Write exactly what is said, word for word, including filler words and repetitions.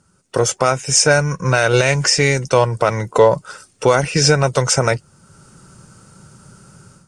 Προσπάθησε να ελέγξει τον πανικό που άρχιζε να τον ξανακύλευε.